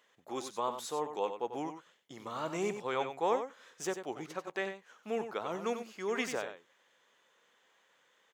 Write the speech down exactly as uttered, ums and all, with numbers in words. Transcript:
গুজবাম্পছৰ গল্পবোৰ ইমানেই ভয়ংকৰ যে পঢ়ি থাকোঁতে মোৰ গাৰ নোম শিয়ৰি যায়।